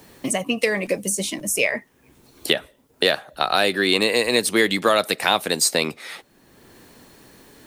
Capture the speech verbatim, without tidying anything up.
I think they're in a good position this year. Yeah, yeah, I agree. And, it, and it's weird. You brought up the confidence thing.